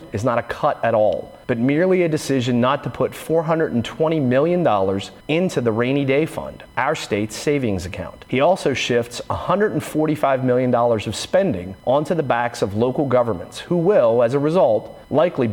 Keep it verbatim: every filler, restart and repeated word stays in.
is not a cut at all, but merely a decision not to put four hundred twenty million dollars into the rainy day fund, our state's savings account. He also shifts one hundred forty-five million dollars of spending onto the backs of local governments, who will, as a result, likely